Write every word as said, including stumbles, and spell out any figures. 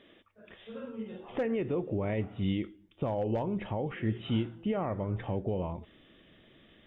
塞涅德古埃及早王朝时期第二王朝国王。